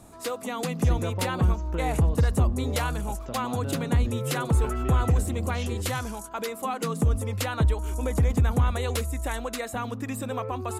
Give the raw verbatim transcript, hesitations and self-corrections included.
So pian when pian me pian me home. Yeah, to the top being yammy home. One more chim and I meet yam so. One more see me crying me yammy home. I've been for those who want to be piano joe. Who made it and why am I wasting time with the assignment to this in my pampas.